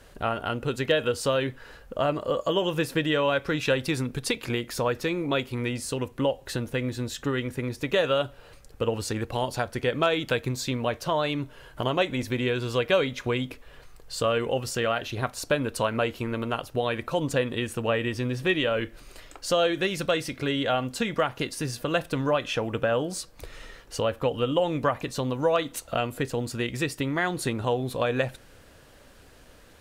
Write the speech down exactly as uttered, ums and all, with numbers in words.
and, and put together. So um, a, a lot of this video, I appreciate, isn't particularly exciting, making these sort of blocks and things and screwing things together. But obviously the parts have to get made, they consume my time, and I make these videos as I go each week. So obviously I actually have to spend the time making them, and that's why the content is the way it is in this video. So these are basically um, two brackets. This is for left and right shoulder bells. So I've got the long brackets on the right, um, fit onto the existing mounting holes I left